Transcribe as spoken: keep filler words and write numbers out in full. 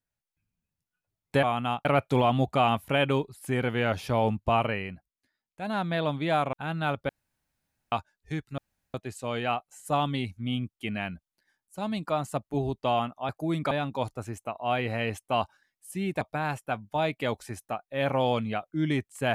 Tervetuloa mukaan Fredu Sirviö Shown pariin. Tänään meillä on vieraana N L P ja hypnotisoija Sami Minkkinen. Samin kanssa puhutaan kuinka ajankohtaisista aiheista, siitä päästä vaikeuksista eroon ja ylitse,